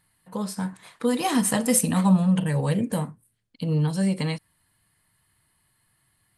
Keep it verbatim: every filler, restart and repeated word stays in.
cosa. ¿Podrías hacerte, si no, como un revuelto? Eh, No sé si tenés